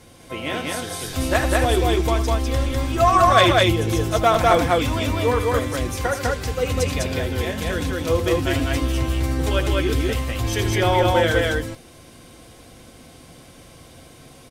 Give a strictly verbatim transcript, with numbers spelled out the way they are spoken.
The answers. That's, That's why, why we want to hear your ideas about, about how you and your friends start to play together again during COVID nineteen. What do you think? Should we all wear